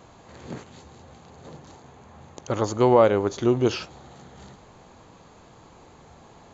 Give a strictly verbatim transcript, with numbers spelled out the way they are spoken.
разговаривать любишь